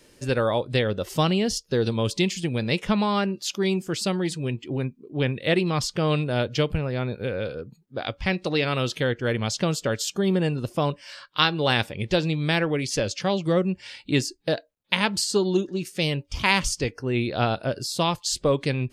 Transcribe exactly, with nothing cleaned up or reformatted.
that are they're the funniest, they're the most interesting. When they come on screen for some reason, when when when Eddie Moscone, uh, Joe Pantoliano, uh, Pantoliano's character Eddie Moscone starts screaming into the phone, I'm laughing. It doesn't even matter what he says. Charles Grodin is uh, absolutely fantastically uh, uh, soft-spoken